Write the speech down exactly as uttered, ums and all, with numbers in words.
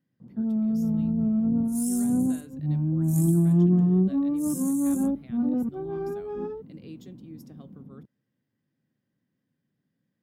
appear to be asleep. U R E N says an important intervention tool that anyone can have on hand is naloxone, an agent used to help reverse